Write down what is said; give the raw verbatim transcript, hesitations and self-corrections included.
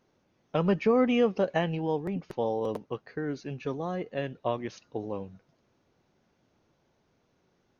A majority of the annual rainfall of occurs in July and August alone.